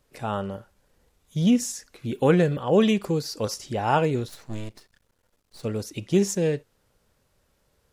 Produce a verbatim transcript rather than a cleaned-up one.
cana, is qui ollem aulicus ostiarius fuit, solus egisse